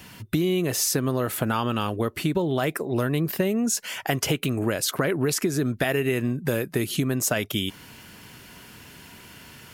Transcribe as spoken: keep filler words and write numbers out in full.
being a similar phenomenon where people like learning things and taking risk, right? Risk is embedded in the, the human psyche.